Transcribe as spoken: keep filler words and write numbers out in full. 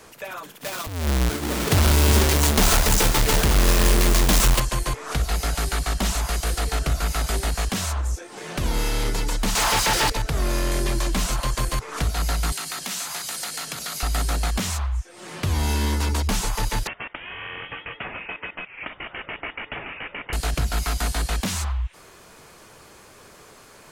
Down, down.